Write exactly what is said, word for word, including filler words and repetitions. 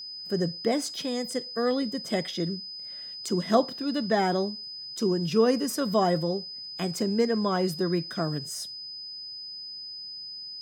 for the best chance at early detection, to help through the battle, to enjoy the survival, and to minimize the recurrence.